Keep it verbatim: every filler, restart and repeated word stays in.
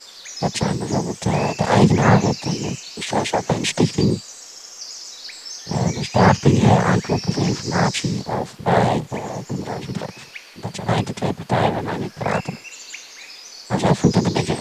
Wat zijn bijvoorbeeld uh, de eigenaren die zoals een stichting. Uh, dus daar kun je aankloppen voor informatie of bij uh, doen wij bedrijf. Dat zijn eigenlijk de twee partijen waarmee we praten. Maar zelf vond ik een beetje